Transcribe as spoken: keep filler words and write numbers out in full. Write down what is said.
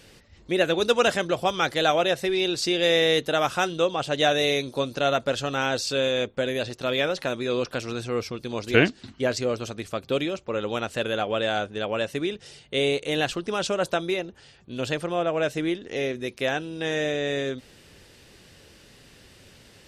Mira, te cuento, por ejemplo, Juanma, que la Guardia Civil sigue trabajando, más allá de encontrar a personas eh, perdidas y extraviadas, que ha habido dos casos de esos los últimos días, ¿sí? Y han sido los dos satisfactorios por el buen hacer de la Guardia, de la Guardia Civil. Eh, en las últimas horas también nos ha informado la Guardia Civil eh, de que han... Eh,